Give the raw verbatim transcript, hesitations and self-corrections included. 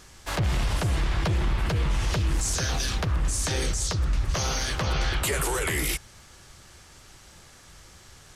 Seven, six, five, get ready.